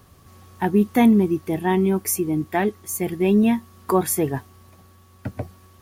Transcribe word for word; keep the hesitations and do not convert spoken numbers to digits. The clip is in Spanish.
Habita en Mediterráneo occidental, Cerdeña, Córcega.